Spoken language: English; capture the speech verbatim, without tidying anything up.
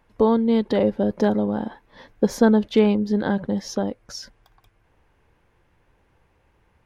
Born near Dover, Delaware, the son of James and Agnes Sykes.